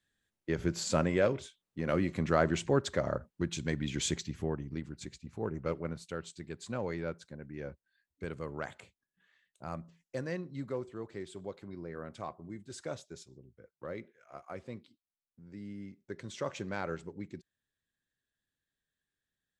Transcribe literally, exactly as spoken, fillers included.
If it's sunny out, you know, you can drive your sports car, which is maybe your sixty forty, Leeward sixty forty. But when it starts to get snowy, that's going to be a bit of a wreck. Um, and then you go through, okay, so what can we layer on top? And we've discussed this a little bit, right? I think the the construction matters, but we could